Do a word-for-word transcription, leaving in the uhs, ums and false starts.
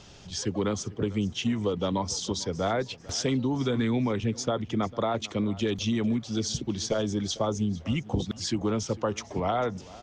de segurança preventiva da nossa sociedade. Sem dúvida nenhuma, a gente sabe que na prática, no dia a dia, muitos desses policiais eles fazem bicos de segurança particular.